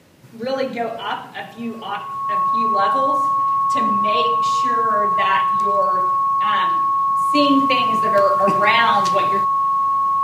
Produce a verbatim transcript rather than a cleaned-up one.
really go up a few, a few levels to make sure that you're um, seeing things that are around what you're